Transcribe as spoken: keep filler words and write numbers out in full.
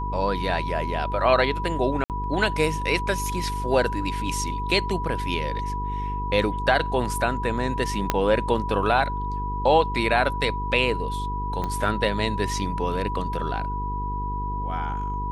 Oh, ya, ya, ya. Pero ahora yo te tengo una, una que es, esta sí es fuerte y difícil. ¿Qué tú prefieres? ¿Eructar constantemente sin poder controlar o tirarte pedos constantemente sin poder controlar? Wow.